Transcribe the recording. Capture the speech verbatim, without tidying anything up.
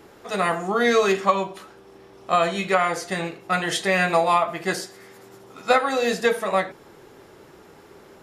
And I really hope uh, you guys can understand a lot, because that really is different. Like